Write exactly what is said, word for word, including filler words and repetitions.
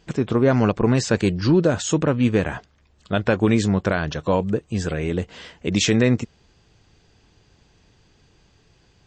troviamo la promessa che Giuda sopravviverà. L'antagonismo tra Giacobbe, Israele, e discendenti